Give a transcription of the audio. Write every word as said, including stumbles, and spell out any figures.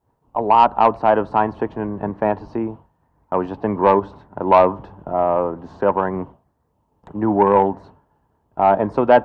a lot outside of science fiction and, and fantasy. I was just engrossed. I loved uh, discovering new worlds. Uh, and so that